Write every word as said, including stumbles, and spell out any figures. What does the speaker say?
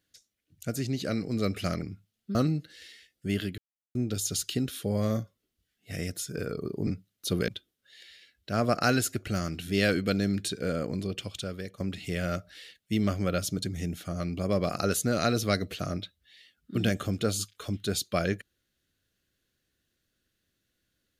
hat sich nicht an unseren Plan. Plan wäre gewesen, dass das Kind vor, ja jetzt äh, un, zur Welt. Da war alles geplant. Wer übernimmt äh, unsere Tochter, wer kommt her, wie machen wir das mit dem Hinfahren, bla bla bla, alles, ne? Alles war geplant. Und dann kommt das, kommt das Balk